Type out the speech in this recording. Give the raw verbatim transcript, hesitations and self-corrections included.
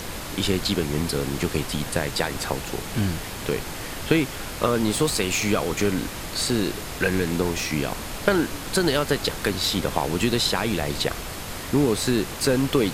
一些基本原则，你就可以自己在家里操作。嗯，对。所以呃，你说谁需要？我觉得是人人都需要。但真的要再讲更细的话，我觉得狭义来讲，如果是针对